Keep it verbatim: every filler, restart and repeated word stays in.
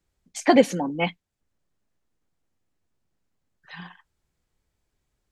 明日ですもんね。